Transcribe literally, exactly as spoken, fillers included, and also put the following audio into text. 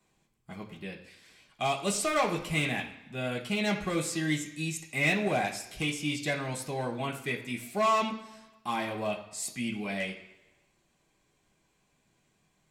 I hope you did. Uh, let's start off with K and N. The K and N Pro Series East and West, K C's General Store one fifty from Iowa Speedway.